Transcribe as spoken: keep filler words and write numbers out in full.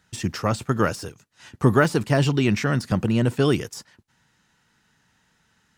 who trust Progressive. Progressive Casualty Insurance Company and Affiliates.